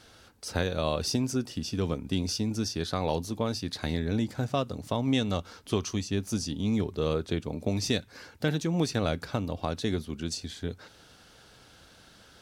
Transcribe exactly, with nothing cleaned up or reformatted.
财呃薪资体系的稳定、薪资协商、劳资关系、产业人力开发等方面呢，做出一些自己应有的这种贡献。但是就目前来看的话，这个组织其实